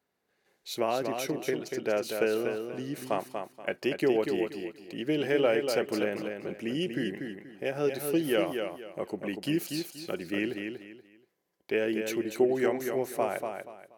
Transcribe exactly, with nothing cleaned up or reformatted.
Svarede de to ældste deres fader lige frem, at det gjorde de ikke. De ville heller ikke tage på landet, men blive i byen. Her havde de friere og kunne blive gift, når de ville. Deri tog de gode jomfruer fejl.